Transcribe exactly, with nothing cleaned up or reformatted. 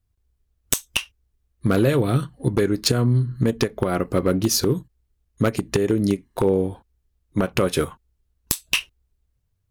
Malewa obedo cam me tekwaro pa Bagiso ma kitedo nyig koo matoco.